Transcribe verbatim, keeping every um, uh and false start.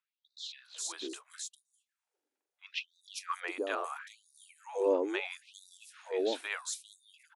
his wisdom. You may die, or may his very